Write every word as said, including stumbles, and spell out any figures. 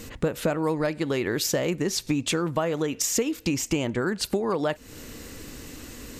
But federal regulators say this feature violates safety standards for electric